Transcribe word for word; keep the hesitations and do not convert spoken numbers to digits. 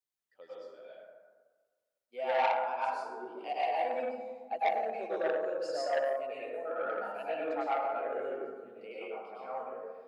because of that. Yeah, absolutely. I, I think I think people don't put themselves in a corner. I know we talked about earlier the data on the calendar.